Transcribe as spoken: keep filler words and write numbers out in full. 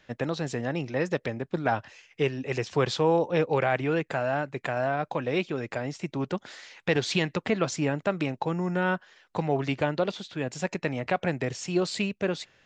nos enseñan inglés, depende pues la, el, el esfuerzo eh, horario de cada, de cada colegio, de cada instituto, pero siento que lo hacían también con una, como obligando a los estudiantes a que tenían que aprender sí o sí, pero sí